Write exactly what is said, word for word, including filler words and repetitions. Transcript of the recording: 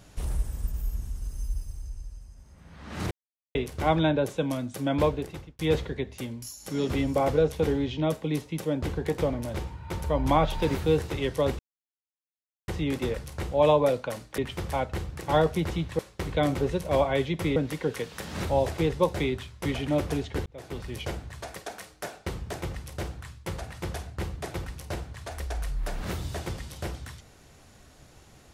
Hey, I'm Landa Simmons, member of the T T P S cricket team. We will be in Barbados for the Regional Police T twenty cricket tournament from March thirty-first to April. See you there. All are welcome. Page at R P T twenty. You can visit our I G page twenty cricket or Facebook page Regional Police Cricket Association.